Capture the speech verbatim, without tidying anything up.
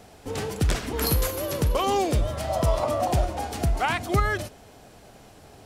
Boom! Backwards.